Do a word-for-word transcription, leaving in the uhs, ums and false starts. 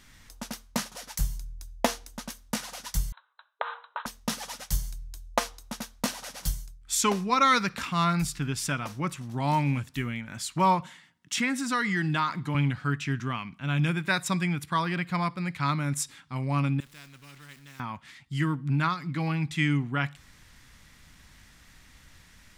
So what are the cons to this setup? What's wrong with doing this? Well, chances are you're not going to hurt your drum. And I know that that's something that's probably going to come up in the comments. I want to nip that in the bud right now. You're not going to wreck